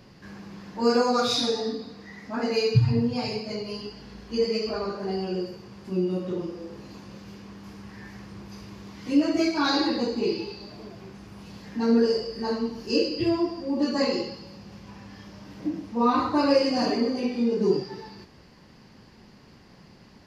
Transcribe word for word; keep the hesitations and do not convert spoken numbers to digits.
ഓരോ വർഷവും വളരെ ഭംഗിയായി തന്നെ ഇതിന്റെ പ്രവർത്തനങ്ങൾ മുന്നോട്ട് കൊണ്ടുപോകും. ഇന്നത്തെ കാലഘട്ടത്തിൽ നമ്മൾ ഏറ്റവും കൂടുതൽ വാർത്തകളിൽ നിറഞ്ഞു നിൽക്കുന്നതും